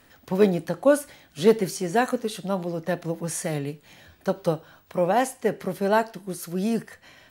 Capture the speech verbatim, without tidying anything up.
Повинні також вжити всі заходи, щоб нам було тепло в оселі. Тобто провести профілактику своїх